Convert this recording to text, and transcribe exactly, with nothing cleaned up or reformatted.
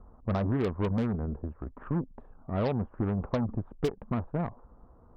When I hear of Romain and his retreat, I almost feel inclined to spit myself.